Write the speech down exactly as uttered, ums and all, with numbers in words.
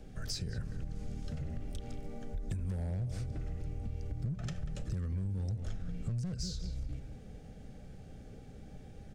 parts here involve the removal of this.